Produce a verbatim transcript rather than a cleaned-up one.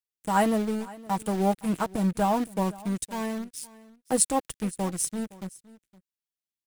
Finally, after walking up and down for a few times, I stopped before the sleeper.